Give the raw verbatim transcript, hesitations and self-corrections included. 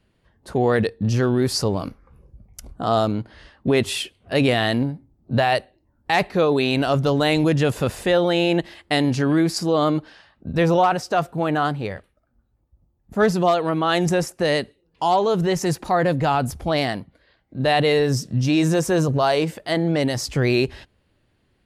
toward Jerusalem, um, which, again, that echoing of the language of fulfilling and Jerusalem, there's a lot of stuff going on here. First of all, it reminds us that all of this is part of God's plan. That is Jesus' life and ministry.